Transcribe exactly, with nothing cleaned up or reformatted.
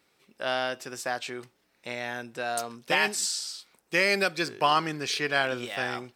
uh, to the statue, and um, that's they, they end up just bombing the shit out of the yeah. thing.